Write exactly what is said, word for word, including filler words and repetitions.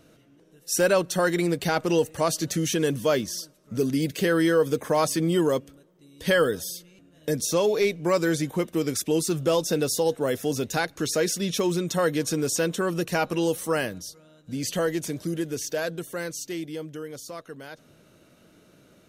Set out targeting the capital of prostitution and vice, the lead carrier of the cross in Europe, Paris. And so eight brothers equipped with explosive belts and assault rifles attacked precisely chosen targets in the center of the capital of France. These targets included the Stade de France stadium during a soccer match.